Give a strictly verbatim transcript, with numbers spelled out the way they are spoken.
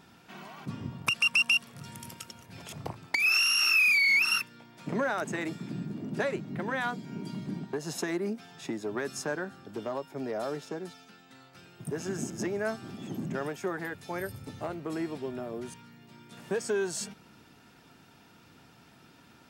Come around, Sadie. Sadie, come around. This is Sadie. She's a red setter, developed from the Irish setters. This is Zena. She's a German short-haired pointer. Unbelievable nose. This is